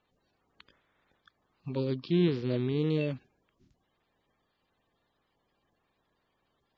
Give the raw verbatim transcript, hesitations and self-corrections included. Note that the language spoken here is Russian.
Благие знамения.